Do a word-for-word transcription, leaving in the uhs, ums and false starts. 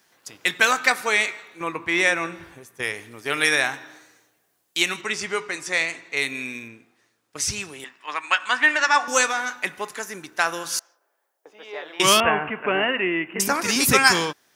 Sí. El pedo acá fue, nos lo pidieron, este, nos dieron la idea, y en un principio pensé en, pues sí, güey, o sea, más bien me daba hueva el podcast de invitados. Sí, wow, qué padre, qué intrínseco.